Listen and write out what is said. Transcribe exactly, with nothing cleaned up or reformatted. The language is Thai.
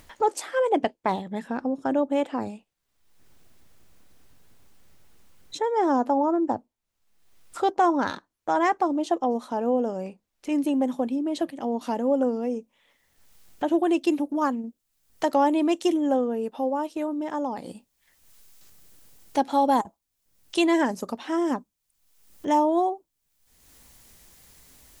รสชาติมันแปลกๆไหมคะอะโวคาโดประเทศไทยใช่ไหมคะตองว่ามันแบบคือตองอะตอนแรกตองไม่ชอบอะโวคาโดเลยจริงๆเป็นคนที่ไม่ชอบกินอะโวคาโดเลยแล้วทุกวันนี้กินทุกวันแต่ก่อนอันนี้ไม่กินเลยเพราะว่าคิดว่ามันไม่อร่อยแต่พอแบบกินอาหารสุขภาพแล้ว